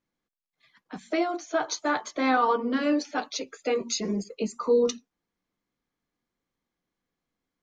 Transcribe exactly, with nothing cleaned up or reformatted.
A field such that there are no such extensions is called